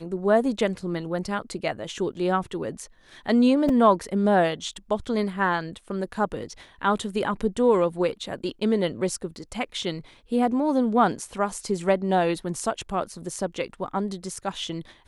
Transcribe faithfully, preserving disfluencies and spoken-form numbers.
The worthy gentlemen went out together shortly afterwards, and Newman Noggs emerged, bottle in hand, from the cupboard, out of the upper door of which, at the imminent risk of detection, he had more than once thrust his red nose when such parts of the subject were under discussion